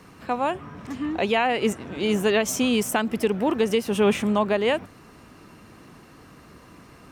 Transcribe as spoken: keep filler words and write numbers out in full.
Uh-huh. Я из, из России, из Санкт-Петербурга. Здесь уже очень много лет.